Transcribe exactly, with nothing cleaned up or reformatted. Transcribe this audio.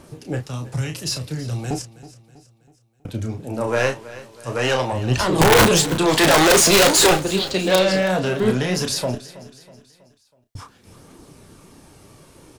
Met dat project is natuurlijk dat mensen moeten doen. En dat wij, dat wij helemaal niet. Aan hoorders bedoelt u dan mensen die dat soort berichten lezen? Ja, ja, de, de lezers van...